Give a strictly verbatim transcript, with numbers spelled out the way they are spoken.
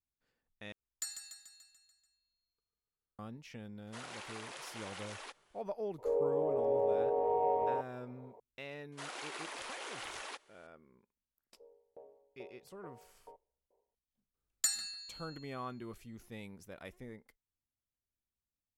And lunch and uh, get to see all the all the old crew and all of that. Um, and it, it kind of um, it, it sort of turned me on to a few things that I think